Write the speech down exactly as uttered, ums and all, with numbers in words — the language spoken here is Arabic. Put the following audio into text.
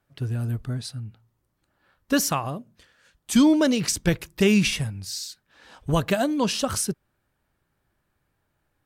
to the other person. تسعة, too many expectations. وكأنه الشخص